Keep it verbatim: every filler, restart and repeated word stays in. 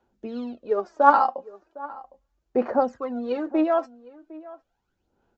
be yourself. Because when you be yourself,